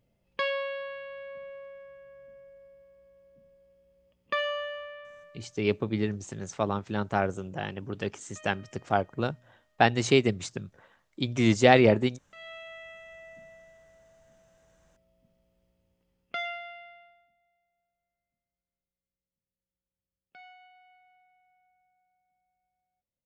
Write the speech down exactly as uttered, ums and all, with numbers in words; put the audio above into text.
İşte yapabilir misiniz falan filan tarzında. Yani buradaki sistem bir tık farklı. Ben de şey demiştim. İngilizce her yerde İng-